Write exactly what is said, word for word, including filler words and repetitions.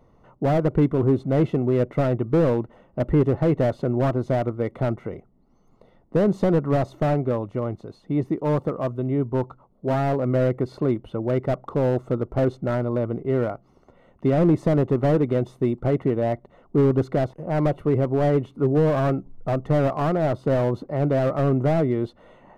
Why the people whose nation we are trying to build appear to hate us and want us out of their country. Then Senator Russ Feingold joins us. He is the author of the new book, While America Sleeps, a wake-up call for the post nine eleven era. The only senator to vote against the Patriot Act, we will discuss how much we have waged the war on, on terror on ourselves and our own values,